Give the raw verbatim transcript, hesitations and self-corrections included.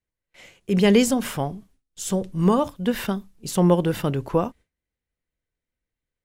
Eh bien, les enfants sont morts de faim. Ils sont morts de faim de quoi ?